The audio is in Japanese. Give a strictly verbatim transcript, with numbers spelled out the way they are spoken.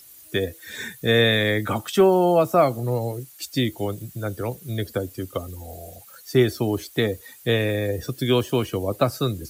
て、えー、学長はさ、この、きっちりこう、なんていうのネクタイっていうか、あの、清掃して、えー、卒業証書を渡すんです